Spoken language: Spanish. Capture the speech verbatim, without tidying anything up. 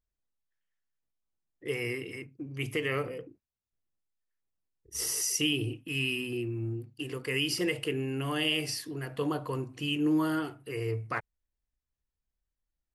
Eh, ¿viste lo- Sí, y, y lo que dicen es que no es una toma continua, eh,